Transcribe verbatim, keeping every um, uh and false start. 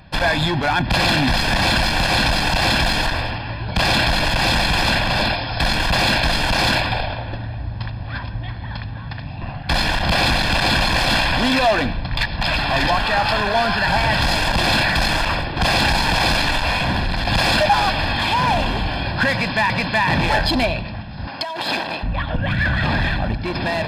about you, but I'm killing you. Reloading. Oh, watch out for the ones in the hatch. Cricket, back it back here. What's your name? Don't shoot me. I'll be this man.